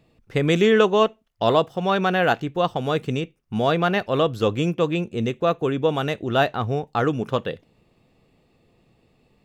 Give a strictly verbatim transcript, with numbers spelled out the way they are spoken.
ফেমিলিৰ লগত অলপ সময় মানে ৰাতিপুৱা সময়খিনিত মই মানে অলপ জগিং টগিং এনেকুৱা কৰিব মানে ওলাই আহোঁ আৰু মুঠতে